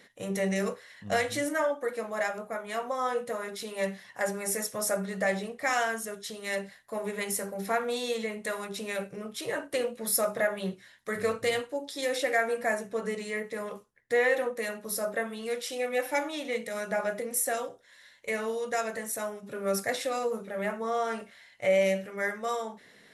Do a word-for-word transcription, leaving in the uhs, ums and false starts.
entendeu? Uhum. Antes não, porque eu morava com a minha mãe, então eu tinha as minhas responsabilidades em casa, eu tinha convivência com família, então eu tinha, não tinha tempo só para mim, porque o Uhum. tempo que eu chegava em casa e poderia ter um, ter um tempo só para mim, eu tinha minha família, então eu dava atenção. Eu dava atenção para meus cachorros, para minha mãe, para o meu irmão.